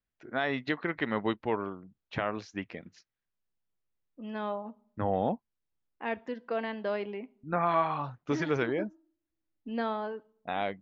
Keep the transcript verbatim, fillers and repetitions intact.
Ay, yo creo que me voy por Charles Dickens. No, No, Arthur Conan Doyle. no, ¿tú sí lo sabías? No, Ah,